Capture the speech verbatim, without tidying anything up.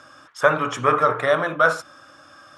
ساندوتش برجر كامل بس.